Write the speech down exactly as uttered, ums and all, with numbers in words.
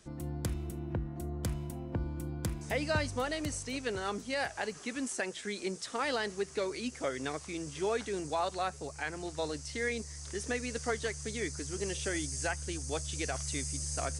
Hey guys, my name is Steven and I'm here at a gibbon sanctuary in Thailand with Go Eco. Now if you enjoy doing wildlife or animal volunteering, this may be the project for you because we're going to show you exactly what you get up to if you decide to